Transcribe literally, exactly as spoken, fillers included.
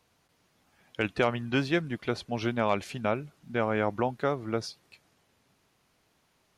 Elle termine deuxième du classement général final, derrière Blanka Vlasic.